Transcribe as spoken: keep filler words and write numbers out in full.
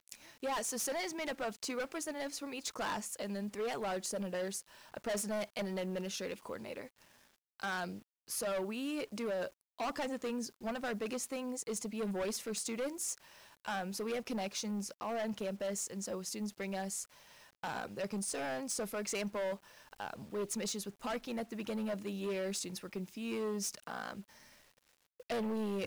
Yeah, so Senate is made up of two representatives from each class, and then three at-large senators, a president, and an administrative coordinator. Um, so we do a, all kinds of things. One of our biggest things is to be a voice for students. Um, so we have connections all around campus, and so students bring us um, their concerns. So, for example, um, we had some issues with parking at the beginning of the year. Students were confused, um, and we